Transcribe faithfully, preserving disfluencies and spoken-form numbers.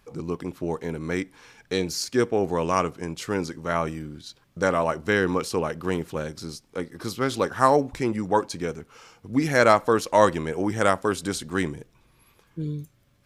they're looking for in a mate, and skip over a lot of intrinsic values that are like very much so like green flags. Is like, cause especially like, how can you work together? We had our first argument or we had our first disagreement. Mm.